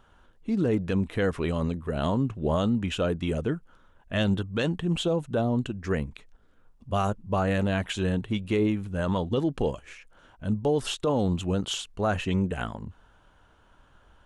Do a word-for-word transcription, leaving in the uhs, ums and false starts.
He laid them carefully on the ground, one beside the other, and bent himself down to drink. But by an accident he gave them a little push, and both stones went splashing down.